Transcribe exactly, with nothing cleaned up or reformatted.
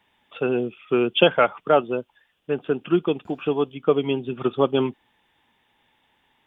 w Czechach, w Pradze, więc ten trójkąt półprzewodnikowy między Wrocławiem